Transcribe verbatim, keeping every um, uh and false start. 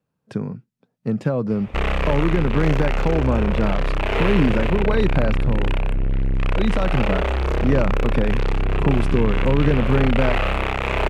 to them and tell them, oh, we're going to bring back coal mining jobs. Please, like, we're way past coal. What are you talking about? Yeah, okay, cool story. Oh, we're going to bring back